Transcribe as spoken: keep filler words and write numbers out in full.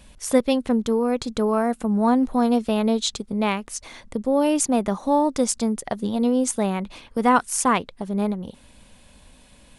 Slipping from door to door, from one point of vantage to the next, the boys made the whole distance of the enemy's land without sight of an enemy.